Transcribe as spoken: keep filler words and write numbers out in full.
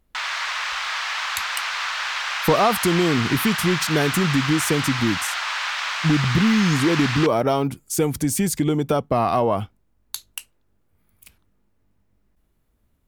For afternoon, e fit reach nineteen degrees centigrade with breeze wey dey blow around seventy-six kilometers per hour.